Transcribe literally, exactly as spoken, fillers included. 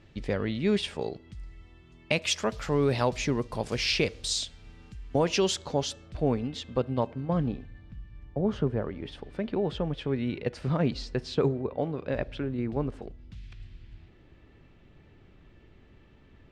be very useful. Extra crew helps you recover ships. Modules cost points but not money. Also very useful. Thank you all so much for the advice. That's so on absolutely wonderful.